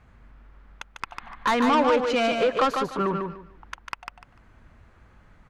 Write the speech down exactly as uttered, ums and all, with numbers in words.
Ai ma wece eka suklu.